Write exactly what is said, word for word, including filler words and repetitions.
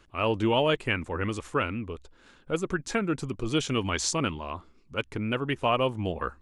I'll do all I can for him as a friend, but as a pretender to the position of my son-in-law, that can never be thought of more.